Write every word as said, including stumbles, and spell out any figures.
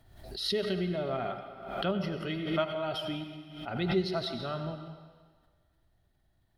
s'examinera dangereux par la suite avec des accidents.